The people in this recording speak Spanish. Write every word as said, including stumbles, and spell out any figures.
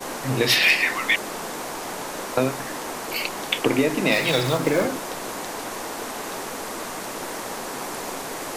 Ya se devolvió. Porque ya tiene años, ¿no? Creo.